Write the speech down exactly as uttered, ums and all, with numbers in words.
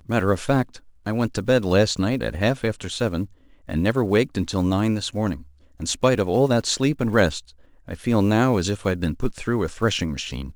Matter of fact, I went to bed last night at half after seven and never waked until nine this morning. In spite of all that sleep and rest, I feel now as if I'd been put through a threshing machine.